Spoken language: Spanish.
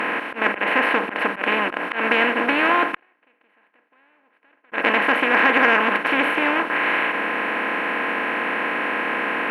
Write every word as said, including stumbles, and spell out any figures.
me parece súper, súper lindo. También digo que quizás te pueda gustar, pero en eso sí vas a llorar muchísimo.